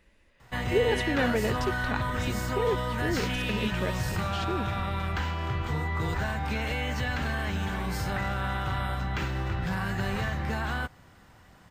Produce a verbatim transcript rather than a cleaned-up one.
You must remember that TikTok is a very curious and interesting machine.